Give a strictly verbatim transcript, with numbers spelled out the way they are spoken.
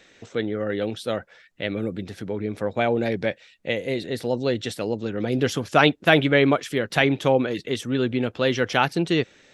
when you were a youngster. Um, I've not been to football game for a while now, but it's, it's lovely, just a lovely reminder. So thank thank you very much for your time, Tom. It's, it's really been a pleasure chatting to you.